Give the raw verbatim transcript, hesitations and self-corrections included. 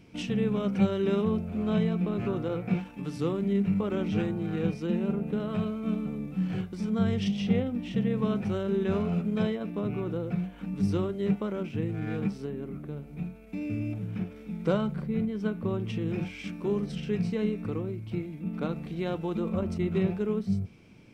Чреватолетная погода в зоне поражения ЗРК. Знаешь, чем чревата летная погода в зоне поражения ЗРК? Так и не закончишь курс шитья и кройки, как я буду о тебе грустить.